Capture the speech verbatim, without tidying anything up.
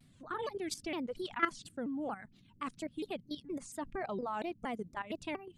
I understand that he asked for more after he had eaten the supper allotted by the dietary.